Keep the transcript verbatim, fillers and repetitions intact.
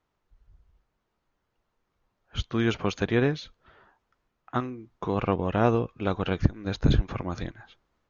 Estudios posteriores han corroborado la corrección de estas informaciones.